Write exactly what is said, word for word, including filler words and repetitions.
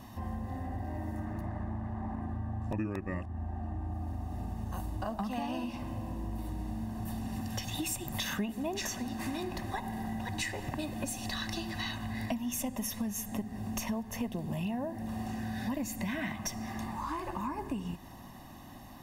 I'll be right back. Uh, okay. Did he say treatment? Treatment? What, what treatment is he talking about? And he said this was the tilted lair? What is that? What are these?